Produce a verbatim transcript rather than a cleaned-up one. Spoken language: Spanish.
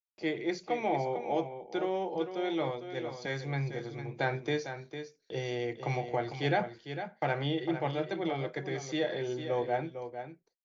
Que es como, es como otro, otro de los, de los X-Men, de los mutantes, antes, eh, como eh, cualquiera. Como cualquiera. Para mí, Para importante, mí, bueno, lo que te decía, el Logan, Logan